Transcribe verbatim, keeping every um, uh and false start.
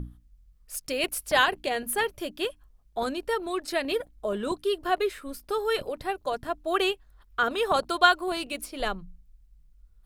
Stage চার cancer থেকে অনিতা মুরজানির অলৌকিকভাবে সুস্থ হয়ে ওঠার কথা পড়ে আমি হতবাক হয়ে গেছিলাম!